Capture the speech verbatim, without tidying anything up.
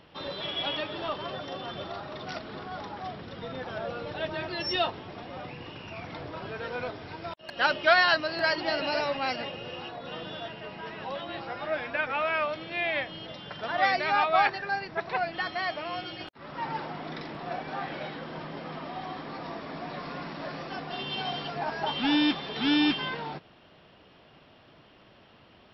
साहब क्यों यार मजदूर आदमी हमारा वो मार सबरो इंडा खावे ओमनी सबरो इंडा खावे निकलो नी सबरो इंडा खाए घणो नी